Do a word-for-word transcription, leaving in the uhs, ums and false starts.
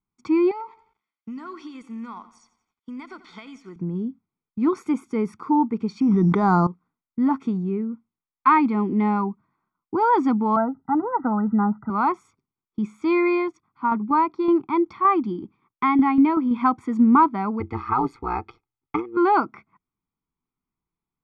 to you? No, he is not. He never plays with me. Your sister is cool because she's a girl. Lucky you. I don't know. Will is a boy, and he is always nice to us. He's serious, hard-working, and tidy, and I know he helps his mother with the housework. And look,